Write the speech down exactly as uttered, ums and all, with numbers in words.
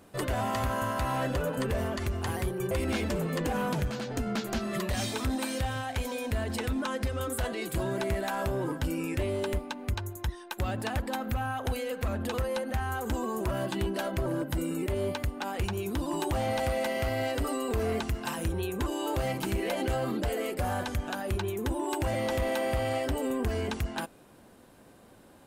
kuda kuda aindini kuda ndakumbira ini ndachema chema msanditorera ugire kwatakabva uye kwatoenda huwa zvingambobvire aini huwe huwe aini huwe gire nombereka aini huwe